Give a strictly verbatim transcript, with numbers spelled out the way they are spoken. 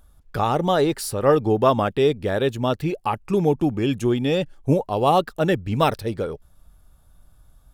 કારમાં એક સરળ ગોબા માટે ગેરેજમાંથી આટલું મોટું બિલ જોઈને હું અવાક અને બીમાર થઈ ગયો.